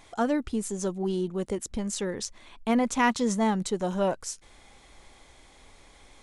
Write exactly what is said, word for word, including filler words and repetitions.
other pieces of weed with its pincers and attaches them to the hooks.